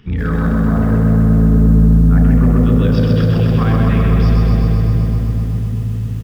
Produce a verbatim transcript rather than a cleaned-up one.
Here. I came up with a list of twenty-five names.